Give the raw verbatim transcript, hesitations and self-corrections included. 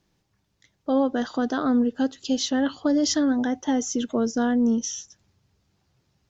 بابا به خدا آمریکا تو کشور خودش هم انقدر تاثیرگذار نیست.